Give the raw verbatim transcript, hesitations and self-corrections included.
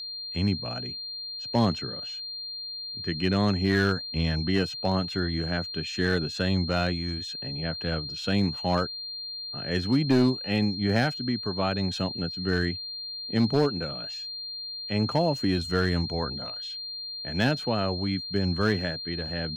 anybody, sponsor us. To get on here and be a sponsor, you have to share the same values and you have to have the same heart uh, as we do. And you have to be providing something that's very important to us. And coffee is very important to us. And that's why we've been very happy to have